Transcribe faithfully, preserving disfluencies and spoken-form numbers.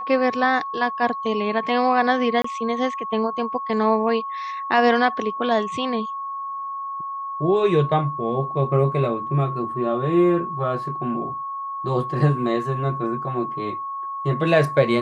que ver la, la cartelera. Tengo ganas de ir al cine, sabes que tengo tiempo que no voy a ver una película del cine. Uy, yo tampoco, creo que la última que fui a ver fue hace como dos, tres meses, ¿no? Entonces como que siempre la experiencia